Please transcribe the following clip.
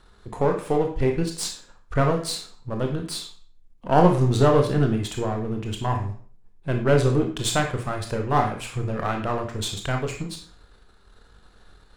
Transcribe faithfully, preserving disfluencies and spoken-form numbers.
the court full of papists, prelates, malignants, all of them zealous enemies to our religious model, and resolute to sacrifice their lives for their idolatrous establishments?